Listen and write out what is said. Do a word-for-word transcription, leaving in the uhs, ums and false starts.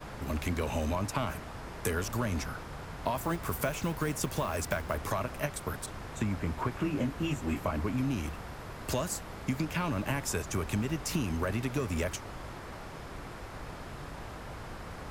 one can go home on time. There's Grainger, offering professional-grade supplies backed by product experts so you can quickly and easily find what you need. Plus, you can count on access to a committed team ready to go the extra